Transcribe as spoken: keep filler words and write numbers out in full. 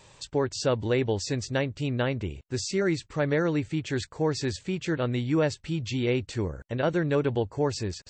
Sports sub-label since nineteen ninety. The series primarily features courses featured on the U S P G A Tour, and other notable courses